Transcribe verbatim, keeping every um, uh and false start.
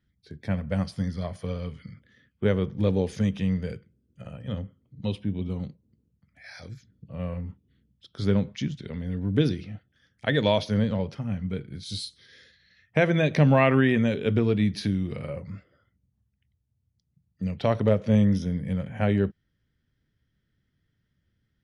to kind of bounce things off of. And we have a level of thinking that, uh, you know, most people don't have um, because they don't choose to. I mean, we're busy. I get lost in it all the time, but it's just having that camaraderie and that ability to, um, you know, talk about things and, and how you're